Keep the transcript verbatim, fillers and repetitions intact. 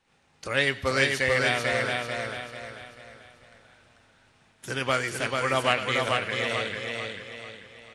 துணைப்பதை செயலாளர் திருமதி சகுணபாண்டியன்